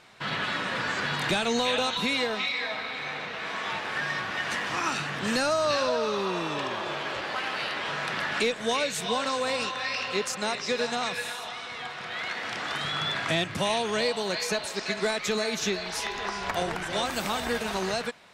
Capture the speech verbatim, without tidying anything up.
Got to load up here. No. It was one oh eight. It's not good enough. And Paul Rabil accepts the congratulations. A one hundred eleven.